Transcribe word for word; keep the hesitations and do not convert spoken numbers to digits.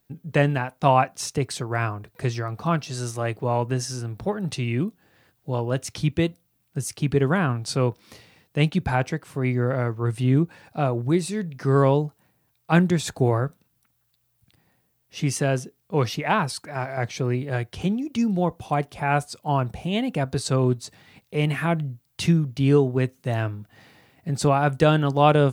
then that thought sticks around because your unconscious is like, well, this is important to you. Well, let's keep it, let's keep it around. So thank you, Patrick, for your uh, review. Uh, Wizard Girl underscore, she says, or she asks, uh, actually, uh, can you do more podcasts on panic episodes and how to deal with them? And so I've done a lot of